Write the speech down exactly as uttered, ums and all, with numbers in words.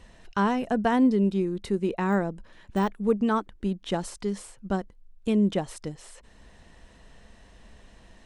I abandoned you to the Arab, that would not be justice, but injustice.